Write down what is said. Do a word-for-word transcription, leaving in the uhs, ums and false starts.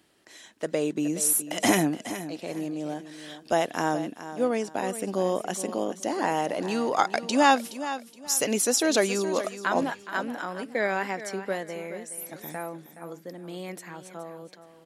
the babies, the babies. aka me and Mila. But um, you were raised by a single a single dad, and you are. Do you have do you have any sisters? Are you? I'm the I'm the only girl. I have two brothers. Okay. So I was in a man's household.